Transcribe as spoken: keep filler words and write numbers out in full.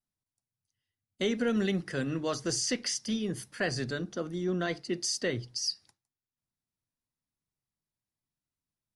Abraham Lincoln was the sixteenth President of the United States.